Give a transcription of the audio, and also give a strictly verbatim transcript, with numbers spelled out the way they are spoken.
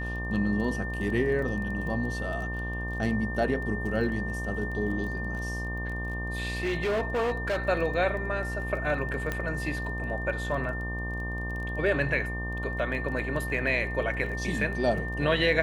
donde nos vamos a querer, donde nos vamos a, a invitar y a procurar el bienestar de todos los demás. Si yo puedo catalogar más a, a lo que fue Francisco como persona, obviamente también, como dijimos, tiene cola que le pisen. Sí, claro. No llega